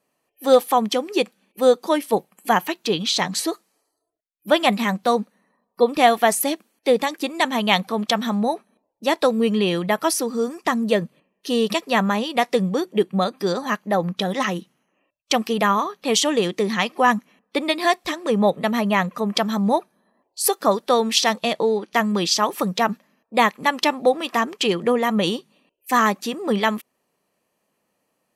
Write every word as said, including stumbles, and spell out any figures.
vừa phòng chống dịch, vừa khôi phục và phát triển sản xuất. Với ngành hàng tôm, cũng theo Vasep, từ tháng chín năm hai nghìn không trăm hai mươi mốt, giá tôm nguyên liệu đã có xu hướng tăng dần khi các nhà máy đã từng bước được mở cửa hoạt động trở lại. Trong khi đó, theo số liệu từ Hải quan, tính đến hết tháng mười một năm hai nghìn không trăm hai mươi mốt, xuất khẩu tôm sang e u tăng mười sáu phần trăm, đạt năm trăm bốn mươi tám triệu đô la Mỹ và chiếm mười lăm